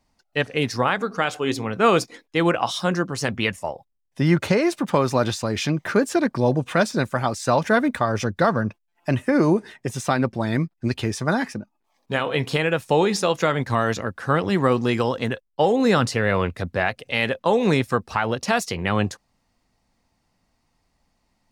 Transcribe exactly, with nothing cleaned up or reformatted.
If a driver crashed while using one of those, they would one hundred percent be at fault. The U K's proposed legislation could set a global precedent for how self-driving cars are governed and who is assigned the blame in the case of an accident. Now, in Canada, fully self-driving cars are currently road legal in only Ontario and Quebec and only for pilot testing. Now, in